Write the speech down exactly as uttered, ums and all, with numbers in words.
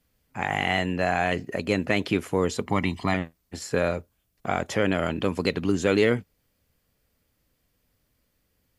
And uh, again, thank you for supporting Clarence uh, uh, Turner. And don't forget the Blues earlier.